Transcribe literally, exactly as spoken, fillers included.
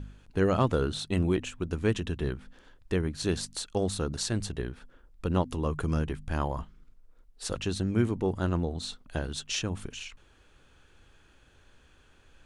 There are others in which, with the vegetative, there exists also the sensitive, but not the locomotive power, such as immovable animals as shellfish.